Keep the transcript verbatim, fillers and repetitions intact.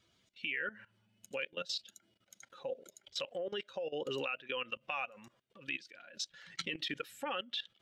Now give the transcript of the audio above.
here, whitelist, coal. So only coal is allowed to go into the bottom of these guys. Into the front,